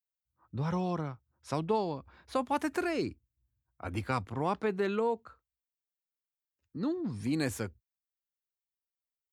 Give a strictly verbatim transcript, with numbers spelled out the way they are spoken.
Doar o oră sau două sau poate trei, adică aproape deloc. Nu vine să